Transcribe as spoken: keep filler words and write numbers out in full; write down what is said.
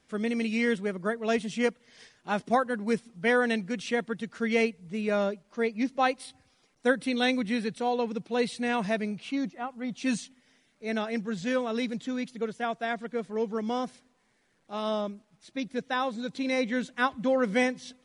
for many, many years. We have a great relationship. I've partnered with Barron and Good Shepherd to create the uh, create Youth Bites, thirteen languages. It's all over the place now, having huge outreaches in uh, in Brazil. I leave in two weeks to go to South Africa for over a month. Um, speak to thousands of teenagers, outdoor events,